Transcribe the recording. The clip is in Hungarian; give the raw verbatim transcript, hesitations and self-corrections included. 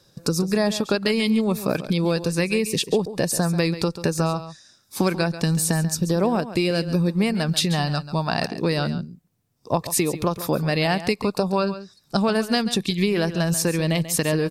az ugrásokat, de ilyen nyúlfarknyi volt az egész, és ott eszembe jutott ez a Forgotten Sands, hogy a rohadt életbe, hogy miért nem csinálnak ma már olyan akció-platformer játékot, ahol, ahol ez nem csak így véletlenszerűen egyszer elő